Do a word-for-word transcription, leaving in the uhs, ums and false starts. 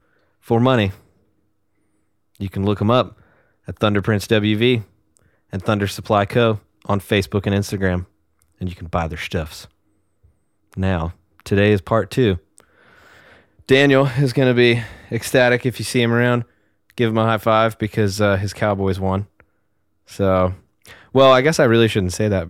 for money. You can look them up at Thunder Prince W V and Thunder Supply Co. on Facebook and Instagram, and you can buy their stuffs. Now, today is part two. Daniel is going to be ecstatic if you see him around. Give him a high five because uh, his Cowboys won. So, well, I guess I really shouldn't say that